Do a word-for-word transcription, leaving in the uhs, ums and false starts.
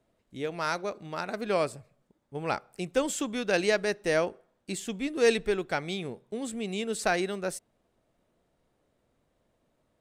E é uma água maravilhosa. Vamos lá. Então subiu dali a Betel, e subindo ele pelo caminho, uns meninos saíram da cidade.